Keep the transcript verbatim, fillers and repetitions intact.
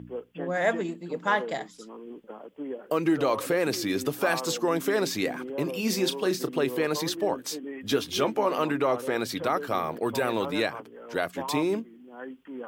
wherever you get your podcasts. Underdog Fantasy is the fastest-growing fantasy app and easiest place to play fantasy sports. Just jump on underdog fantasy dot com or download the app. Draft your team,